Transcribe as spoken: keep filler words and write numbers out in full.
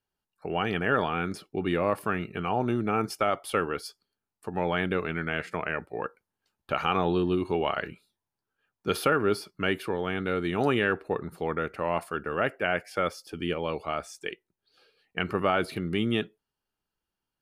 Hawaiian Airlines will be offering an all-new nonstop service from Orlando International Airport to Honolulu, Hawaii. The service makes Orlando the only airport in Florida to offer direct access to the Aloha State and provides convenient